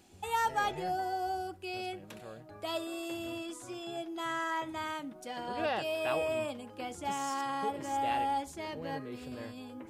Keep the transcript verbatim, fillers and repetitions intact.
Look at that. That one. Just completely static. No animation there.